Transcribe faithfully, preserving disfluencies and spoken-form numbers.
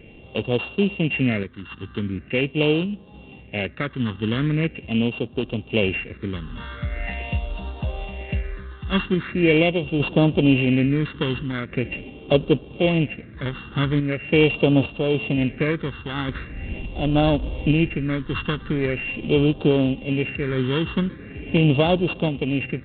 It has three functionalities. It can do tape laying, uh, cutting of the laminate, and also pick and place of the laminate. As we see a lot of these companies in the newspaper market at the point of having their first demonstration in prototypes and now need to make the step towards the recurring industrialization, we invite these companies to